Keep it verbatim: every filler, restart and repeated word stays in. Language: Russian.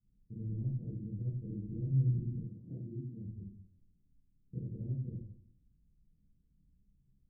приниматься организация регулярных визитов в объектности, в корпорациях,